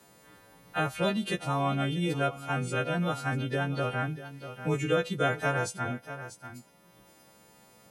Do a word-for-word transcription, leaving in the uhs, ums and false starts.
افرادی که توانایی لبخند زدن و خندیدن دارند، موجوداتی برتر هستند.